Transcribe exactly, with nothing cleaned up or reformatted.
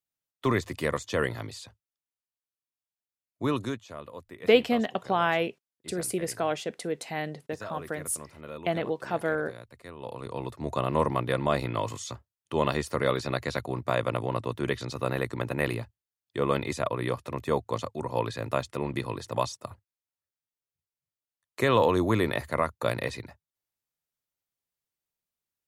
Turistikierros Sheringhamissa. Will Goodchild otti esiin They can apply to receive a scholarship to attend the conference, and it will cover... että kello oli ollut mukana Normandian maihinnousussa tuona historiallisena kesäkuun päivänä vuonna tuhatyhdeksänsataaneljäkymmentäneljä, jolloin isä oli johtanut joukkonsa urhoolliseen taisteluun vihollista vastaan. Kello oli Willin ehkä rakkain esine.